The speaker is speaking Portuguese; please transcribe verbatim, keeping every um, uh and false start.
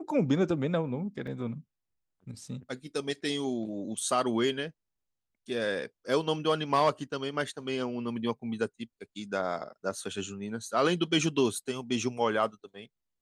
combina também, não, não, querendo ou não. Assim. Aqui também tem o, o saruê, né? Que é, é o nome de um animal aqui também, mas também é o nome de uma comida típica aqui da, das festas juninas. Além do beijo doce, tem o beijo molhado também,